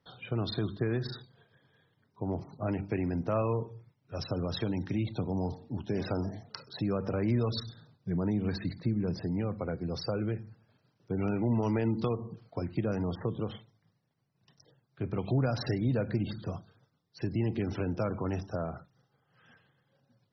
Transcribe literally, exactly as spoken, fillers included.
Yo no sé ustedes cómo han experimentado la salvación en Cristo, cómo ustedes han sido atraídos de manera irresistible al Señor para que los salve, pero en algún momento cualquiera de nosotros que procura seguir a Cristo se tiene que enfrentar con esta